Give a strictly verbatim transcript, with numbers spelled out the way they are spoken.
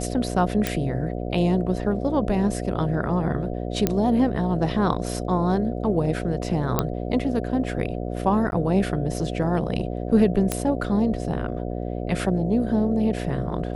dressed himself in fear, and with her little basket on her arm, she led him out of the house, on, away from the town, into the country, far away from Missus Jarley, who had been so kind to them, and from the new home they had found,